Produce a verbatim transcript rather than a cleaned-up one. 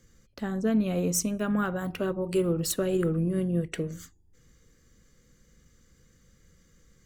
Tanzania y'esingamu abantu aboogera Oluswayiri olunyuunyuutuvu.